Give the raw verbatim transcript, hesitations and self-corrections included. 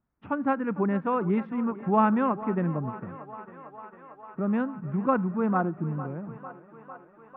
천사들을 보내서 예수님을 구하면 어떻게 되는 겁니까? 그러면 누가 누구의 말을 듣는 거예요?